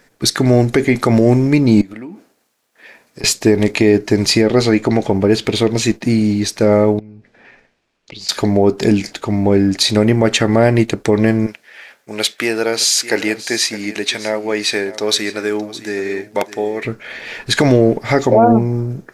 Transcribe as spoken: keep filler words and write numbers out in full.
pues como un pequeño, como un mini iglú, este, en el que te encierras ahí como con varias personas y, y está un, pues como el, como el sinónimo a chamán y te ponen unas piedras calientes y le echan agua y se, todo se llena de, hu- de vapor. Es como, ajá, como Wow. un,